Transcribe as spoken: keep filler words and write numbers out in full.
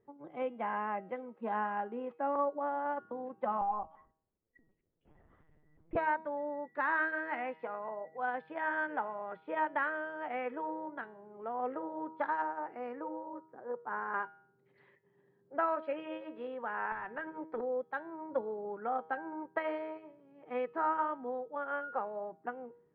Em già dân thia li so wa tu cho thia tu ca e so wa xia lo xia da e lu nang lo lu cha e lu sợ pa đô sĩ gì và năng tu tăng tu lo tăng tê e tho mu wa gộp năng